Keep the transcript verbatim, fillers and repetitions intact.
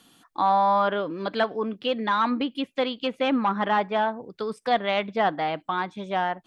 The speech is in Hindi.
और मतलब उनके नाम भी किस तरीके से, महाराजा, तो उसका रेट ज्यादा है, पांच हजार।